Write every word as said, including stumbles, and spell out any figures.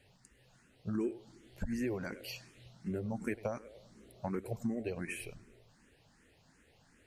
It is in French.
L'eau, puisée au lac, ne manquait pas dans le campement des Russes.